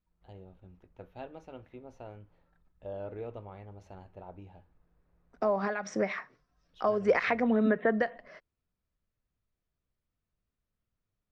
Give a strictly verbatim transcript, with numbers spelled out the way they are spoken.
ايوه فهمتك. طب هل مثلا في مثلا آه، رياضة معينة مثلا هتلعبيها؟ اه هلعب سباحة. اه اشمعنى دي حاجة السباحة؟ مهمة تصدق.